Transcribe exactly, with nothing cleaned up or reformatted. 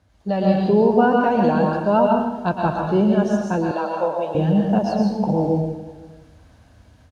La litova kaj latva apartenas al la orienta subgrupo.